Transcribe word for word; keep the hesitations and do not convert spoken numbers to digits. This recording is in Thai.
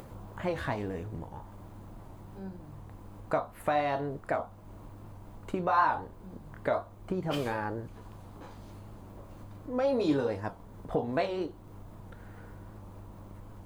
ให้ใครเลยคุณหมอกับแฟนกับที่บ้านกับที่ทำงานไม่มีเลยครับผมไม่